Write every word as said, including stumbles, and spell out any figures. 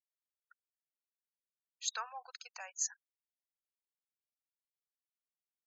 Что могут китайцы?